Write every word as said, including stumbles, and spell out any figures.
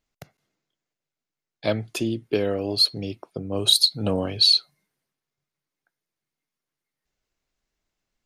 Empty barrels make the most noise.